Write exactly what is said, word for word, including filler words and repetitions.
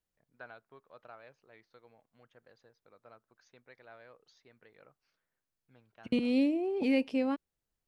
The Notebook otra vez, la he visto como muchas veces, pero The Notebook siempre que la veo, siempre lloro. Me encanta. Sí, ¿y de qué va?